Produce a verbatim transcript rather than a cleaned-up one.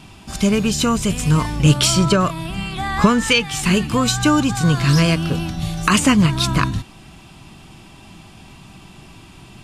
テレビ小説の歴史上今世紀最高視聴率に輝く朝が来た。